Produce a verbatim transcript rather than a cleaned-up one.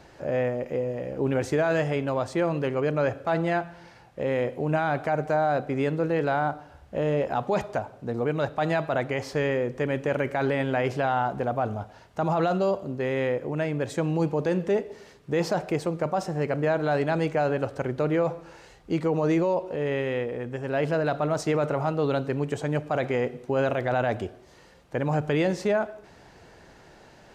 eh, eh, Universidades e Innovación del Gobierno de España eh, una carta pidiéndole la eh, apuesta del Gobierno de España para que ese T M T recale en la isla de La Palma. Estamos hablando de una inversión muy potente, de esas que son capaces de cambiar la dinámica de los territorios y, como digo, eh, desde la isla de La Palma se lleva trabajando durante muchos años para que pueda recalar aquí. Tenemos experiencia.